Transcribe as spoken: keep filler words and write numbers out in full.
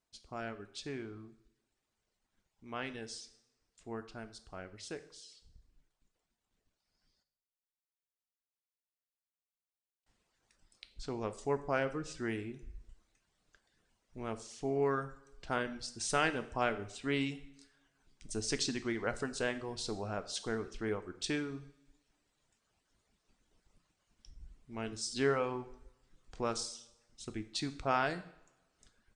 is pi over two minus four times pi over six. So we'll have four pi over three. We'll have four times the sine of pi over three. It's a sixty degree reference angle, so we'll have square root three over two minus zero plus, this will be two pi